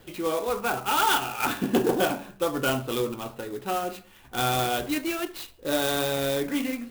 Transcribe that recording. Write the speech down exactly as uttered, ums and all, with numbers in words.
What was that? Ah! Dover Dan Salon Namaste Witaj. Uh, Dia Dioj. Uh, greetings.